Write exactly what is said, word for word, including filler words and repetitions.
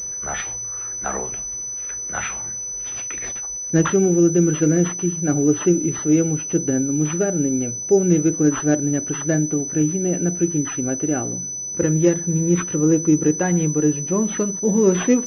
нашого народу, нашого суспільства. На цьому Володимир Зеленський наголосив і в своєму щоденному зверненні. Повний виклад звернення президента України наприкінці матеріалу. Прем'єр-міністр Великої Британії Борис Джонсон оголосив